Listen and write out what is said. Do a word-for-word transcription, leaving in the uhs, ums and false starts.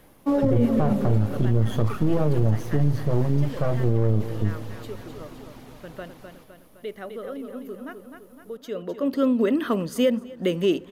Destaca la filosofía de la ciencia única de Goethe. Để tháo gỡ những vướng mắc, Bộ trưởng Bộ Công Thương Nguyễn Hồng Diên đề nghị